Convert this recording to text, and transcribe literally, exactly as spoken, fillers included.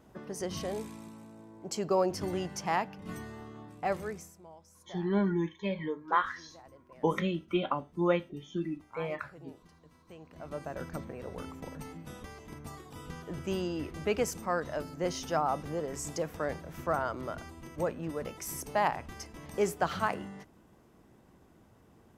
position into going to lead tech, every small step, selon lequel Mars aurait été un poète solitaire. I couldn't think of a better company to work for. The biggest part of this job that is different from what you would expect is the height.